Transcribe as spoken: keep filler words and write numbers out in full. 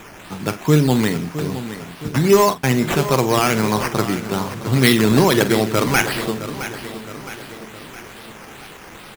Da quel momento Dio ha iniziato a lavorare nella nostra vita, o meglio noi gli abbiamo permesso.